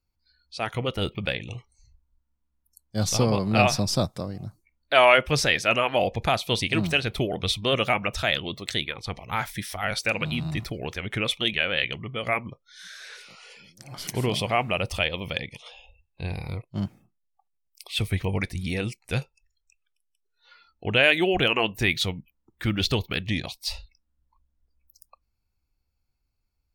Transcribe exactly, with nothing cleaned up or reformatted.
Så han kom inte ut på bilen. Jag så, så men ja. som satt där inne. Ja, precis. När han var på pass först gick han upp och ställde sig i tornet, så började ramla träd runt omkring han. Så han bara, nej fy fan, jag ställer mig mm. inte i tornet. Jag vill kunna springa iväg om det börjar ramla. Och då så ramlade träd över vägen. Uh, mm. Så fick man vara lite hjälte. Och där gjorde jag någonting som kunde stått mig dyrt.